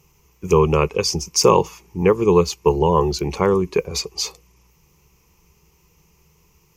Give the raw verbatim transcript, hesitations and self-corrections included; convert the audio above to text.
though not essence itself, nevertheless belongs entirely to essence.